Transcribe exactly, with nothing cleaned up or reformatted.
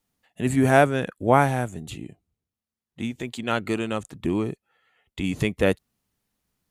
And if you haven't, why haven't you? Do you think you're not good enough to do it? Do you think that